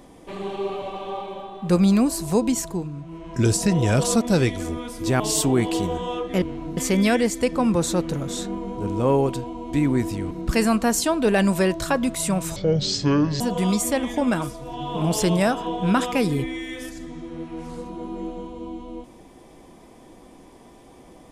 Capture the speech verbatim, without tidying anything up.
Dominus vobiscum. Le Seigneur soit avec vous. El Señor esté con vosotros. The Lord be with you. Présentation de la nouvelle traduction française du Missel romain. Monseigneur Marcaillé.